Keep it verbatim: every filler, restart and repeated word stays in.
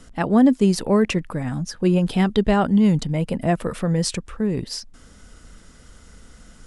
At one of these orchard grounds, we encamped about noon to make an effort for Mister Preuss.